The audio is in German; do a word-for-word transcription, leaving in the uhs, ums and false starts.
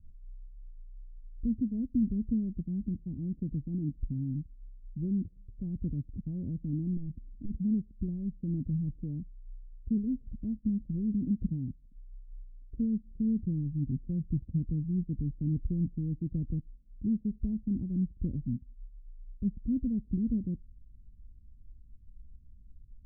Durch die Wolkendecke brachen vereinzelte Sonnenstrahlen. Wind starrte das Grau auseinander und helles Blau schimmerte hervor. Die Luft roch nach Regen und Gras. Kurt fühlte, wie die Feuchtigkeit der Wiese durch seine Turnschuhe sickerte, ließ sich davon aber nicht beirren. Er spürte das Leder der